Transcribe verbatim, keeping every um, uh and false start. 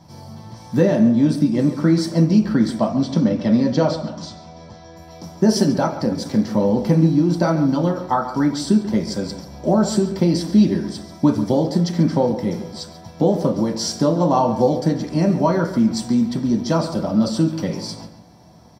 Then use the increase and decrease buttons to make any adjustments. This inductance control can be used on Miller Arc Reach suitcases or suitcase feeders with voltage control cables, both of which still allow voltage and wire feed speed to be adjusted on the suitcase.